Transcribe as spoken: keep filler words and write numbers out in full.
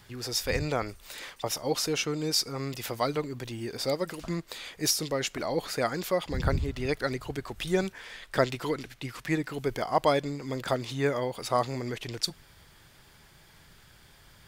Users verändern. Was auch sehr schön ist, ähm, die Verwaltung über die Servergruppen ist zum Beispiel auch sehr einfach. Man kann hier direkt eine Gruppe kopieren, kann die, Gru die kopierte Gruppe bearbeiten. Man kann hier auch sagen, man möchte eine Zukunft